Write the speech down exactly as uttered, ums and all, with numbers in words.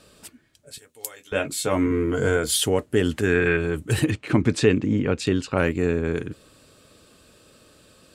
Altså, jeg bor i et land som øh, sortbælte øh, kompetent i at tiltrække øh,